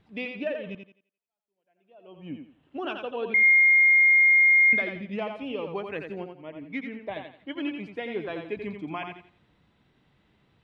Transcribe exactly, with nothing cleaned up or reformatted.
The girl, the girl love you. Muna somebody that you have seen your boyfriend still want to marry you. Give him time. Even if it's ten years that you take him to marry.